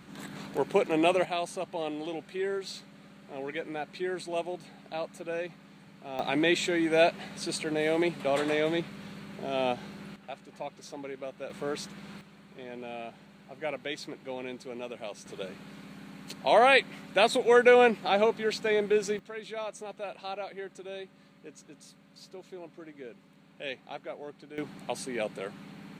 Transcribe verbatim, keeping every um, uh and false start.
We're putting another house up on Little Piers. Uh, we're getting that piers leveled out today. Uh, I may show you that. Sister Naomi, daughter Naomi. Uh, have to talk to somebody about that first. And uh, I've got a basement going into another house today. All right, that's what we're doing. I hope you're staying busy. Praise Yah, it's not that hot out here today. It's, it's still feeling pretty good. Hey, I've got work to do. I'll see you out there.